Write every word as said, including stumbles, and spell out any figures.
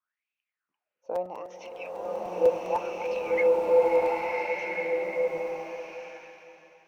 So eine Inszenierung würden Lachakteure